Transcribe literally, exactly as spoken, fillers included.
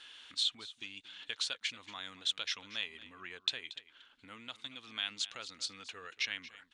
with the exception of my own especial maid, Maria Tate, know nothing of the man's presence in the turret chamber.